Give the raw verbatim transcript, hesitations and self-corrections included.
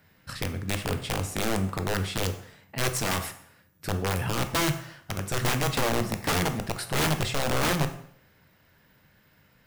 שהם הקדישו את שיר הסיום, קראו לשיר Hats Off to Roy Harper, אבל צריך להגיד שהמוזיקאים וטקסטורים את השיר בעולם